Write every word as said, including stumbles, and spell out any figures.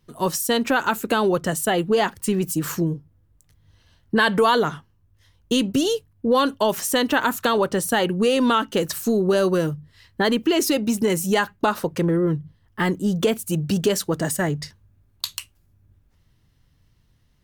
of Central African Waterside where activity full. Na Douala. E be one of Central African Waterside where market full well well. Na the place where business yakpa for Cameroon and e gets the biggest waterside.